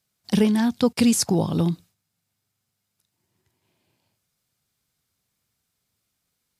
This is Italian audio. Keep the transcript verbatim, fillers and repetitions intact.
Renato Criscuolo.